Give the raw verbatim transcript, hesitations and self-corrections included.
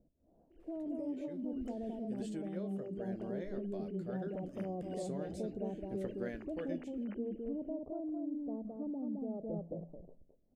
In the studio from Grand Marais are Bob Carter and Pete Sorensen, and from Grand Portage,